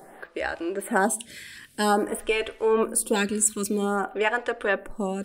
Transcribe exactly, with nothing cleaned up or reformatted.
werden. Das heißt, ähm, es geht um Struggles, was man während der Prep hat,